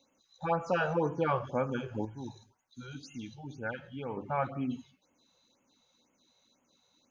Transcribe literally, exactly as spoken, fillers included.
他赛后向传媒投诉，指起步前已有大批